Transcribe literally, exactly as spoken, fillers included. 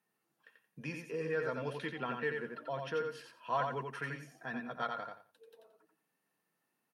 These areas are mostly planted with orchards, hardwood trees and abaca.